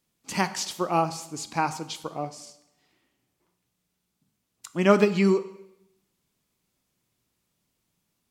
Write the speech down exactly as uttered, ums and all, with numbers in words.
text for us, this passage for us. We know that you